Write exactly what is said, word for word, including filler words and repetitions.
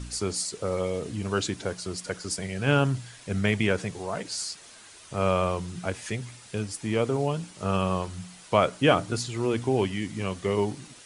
Texas, uh, University of Texas, Texas A and M, and maybe I think Rice, um, I think is the other one. Um, but yeah, this is really cool. You, you know, go